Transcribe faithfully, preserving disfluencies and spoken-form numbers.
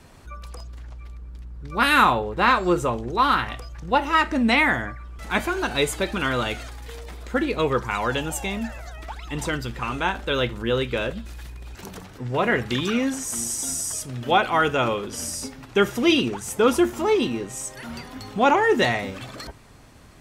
Wow, that was a lot. What happened there? I found that Ice Pikmin are, like, pretty overpowered in this game. In terms of combat, they're, like, really good. What are these? What are those? They're fleas! Those are fleas! What are they?